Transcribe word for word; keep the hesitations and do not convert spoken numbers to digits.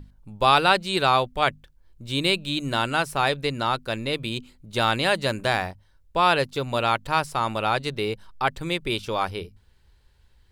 बालाजी राव भट, जि'नें गी नानासाहेब दे नांऽ कन्नै बी जानेआ जंदा ऐ, भारत च मराठा सामराज दे अठमें पेशवा हे।